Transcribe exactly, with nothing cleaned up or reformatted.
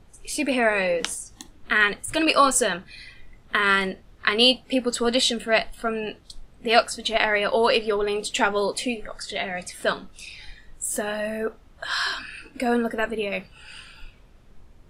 superheroes, and it's going to be awesome. And I need people to audition for it from the Oxfordshire area, or if you're willing to travel to the Oxfordshire area to film. So go and look at that video.